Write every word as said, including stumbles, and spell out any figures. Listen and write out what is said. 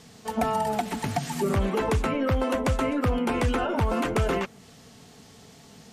रंगपती रंगपती रंगीला